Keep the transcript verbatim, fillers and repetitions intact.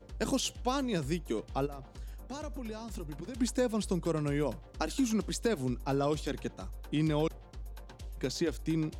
Έχω σπάνια δίκιο, αλλά πάρα πολλοί άνθρωποι που δεν πιστεύαν στον κορονοϊό αρχίζουν να πιστεύουν, αλλά όχι αρκετά. Είναι όλη η διαδικασία αυτή